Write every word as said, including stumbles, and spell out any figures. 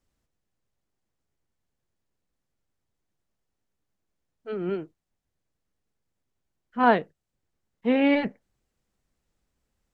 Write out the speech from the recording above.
うんうん。はい。へえ。